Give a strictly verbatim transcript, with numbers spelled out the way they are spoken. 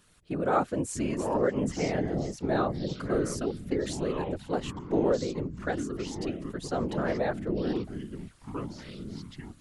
He would often seize Thornton's hand in his mouth and close so fiercely that the flesh bore the impress of his teeth for some time afterward.